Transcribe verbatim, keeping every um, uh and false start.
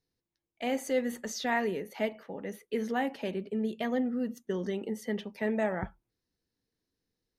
Airservice Australia's headquarters is located in the Ellen Woods Building in central Canberra.